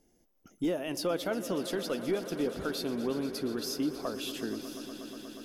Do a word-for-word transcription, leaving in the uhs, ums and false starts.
Yeah, and so I try to tell the church, like, you have to be a person willing to receive harsh truth.